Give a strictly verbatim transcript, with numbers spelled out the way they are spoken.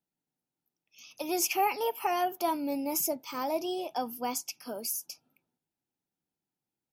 It is currently part of the municipality of West Coast.